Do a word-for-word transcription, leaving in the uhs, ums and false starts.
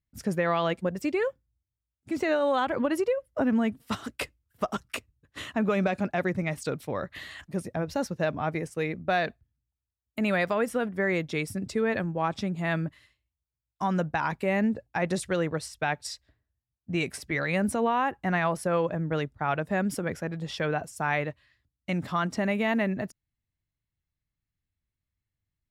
It's because they were all like, what does he do? Can you say that a little louder? What does he do? And I'm like, fuck, fuck. I'm going back on everything I stood for because I'm obsessed with him, obviously. But anyway, I've always lived very adjacent to it, and watching him on the back end, I just really respect the experience a lot. And I also am really proud of him. So I'm excited to show that side in content again. And it's